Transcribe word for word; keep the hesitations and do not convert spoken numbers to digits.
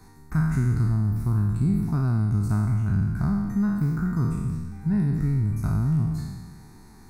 Capitolą worki wkładałem do zamrażalnika na kilka godzin, najlepiej na cały noc.